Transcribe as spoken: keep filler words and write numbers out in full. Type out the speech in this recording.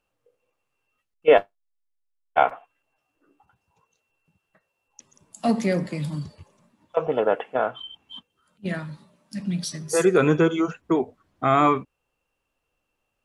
Yeah. Yeah. Okay, okay. Huh. Something like that, yeah. Yeah, that makes sense. There is another use too. Uh,